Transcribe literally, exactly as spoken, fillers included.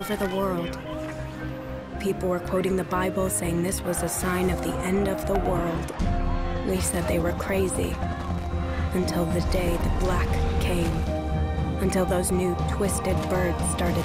over the world. People were quoting the Bible, saying this was a sign of the end of the world. We said they were crazy, until the day the black came, until those new twisted birds started